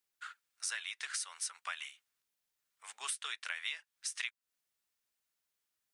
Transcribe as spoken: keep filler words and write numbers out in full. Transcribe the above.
залитых солнцем полей. В густой траве стрек...